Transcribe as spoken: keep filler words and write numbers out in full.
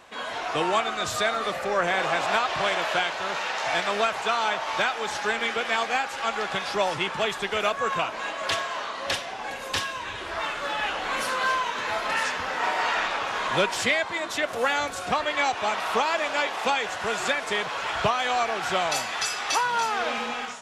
The one in the center of the forehead has not played a factor. And the left eye, that was streaming, but now that's under control. He placed a good uppercut. The championship rounds coming up on Friday Night Fights, presented by AutoZone.